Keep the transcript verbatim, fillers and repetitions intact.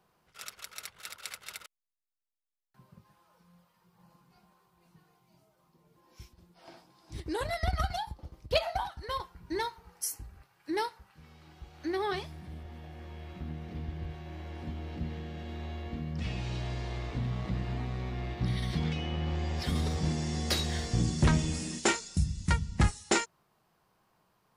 No, no, no, no, no. Quiero, no, no, no. No, no, ¿eh?